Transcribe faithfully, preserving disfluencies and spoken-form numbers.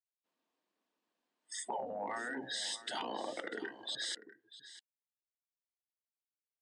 Four stars.